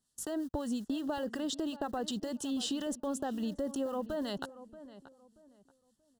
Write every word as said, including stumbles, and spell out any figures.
semn pozitiv al creșterii capacității și responsabilității europene.